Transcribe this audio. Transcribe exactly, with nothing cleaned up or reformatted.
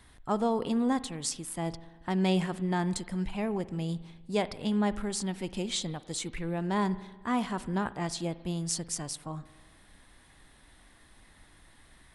Although in letters, he said, I may have none to compare with me, yet in my personification of the superior man, I have not as yet been successful.